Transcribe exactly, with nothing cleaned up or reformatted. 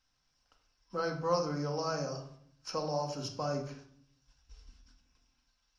My brother Elijah fell off his bike.